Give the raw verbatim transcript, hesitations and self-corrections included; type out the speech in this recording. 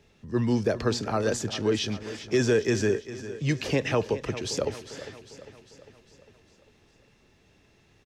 remove that person out of that situation is a, is a, you can't help but put yourself